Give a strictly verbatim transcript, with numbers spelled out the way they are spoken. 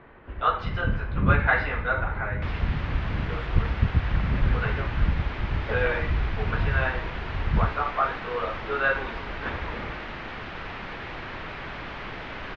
然后急诊准备开线，我们要打开来接，有什么不能用。所以我们现在晚上八点多了，又在录影。